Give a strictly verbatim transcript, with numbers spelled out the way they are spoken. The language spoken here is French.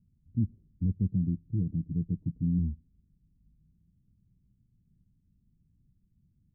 L'était un détour dont il était coutumier.